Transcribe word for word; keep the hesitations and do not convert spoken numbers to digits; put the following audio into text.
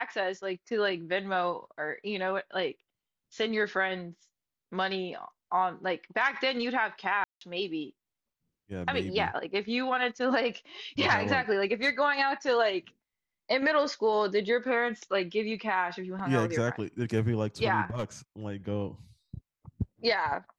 access like to like Venmo or you know like send your friends money on like back then you'd have cash maybe. Yeah, I mean, maybe. yeah, like if you wanted to like But yeah, how like exactly. Like if you're going out to like in middle school, did your parents like give you cash if you hung yeah, out with your friends? exactly. They give me like twenty Yeah. bucks. I'm like, go. Yeah.